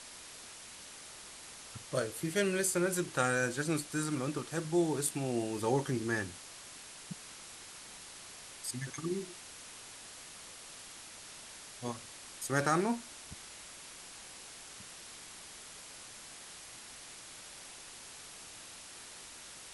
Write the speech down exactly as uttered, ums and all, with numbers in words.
طيب في فيلم لسه نازل بتاع جيسون ستيزم، لو انت بتحبه، اسمه ذا وركينج مان. سمعت عنه؟ اه، سمعت عنه.